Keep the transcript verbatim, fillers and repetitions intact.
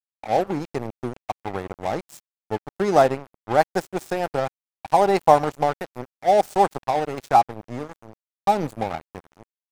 all week and include a parade of lights, local tree lighting, breakfast with Santa, a holiday farmers market, and all sorts of holiday shopping deals and tons more activities.